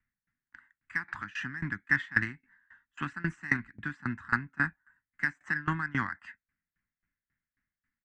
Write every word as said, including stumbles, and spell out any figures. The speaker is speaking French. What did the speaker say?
quatre chemin de Cachalet, soixante-cinq, deux cent trente, Castelnau-Magnoac